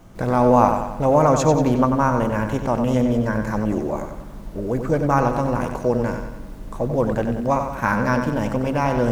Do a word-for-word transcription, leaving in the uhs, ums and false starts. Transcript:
แต่เราอะเราว่าเราโชคดีมากๆเลยนะที่ตอนนี้ยังมีงานทำอยู่อะโอ้ยเพื่อนบ้านเราตั้งหลายคนอะเขาบ่นกันว่าหางานที่ไหนก็ไม่ได้เลย